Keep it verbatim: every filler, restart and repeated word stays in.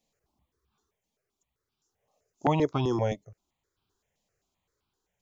пони понимайка